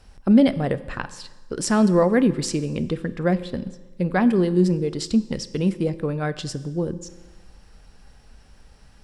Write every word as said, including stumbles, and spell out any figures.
A minute might have passed, but the sounds were already receding in different directions, and gradually losing their distinctness beneath the echoing arches of the woods.